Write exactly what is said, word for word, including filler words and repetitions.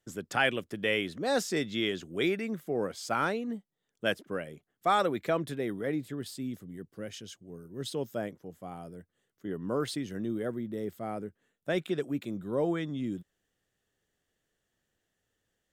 As the title of today's message is Waiting for a Sign. Let's pray. Father, we come today ready to receive from your precious word. We're so thankful, Father, for your mercies are new every day, Father. Thank you that we can grow in you.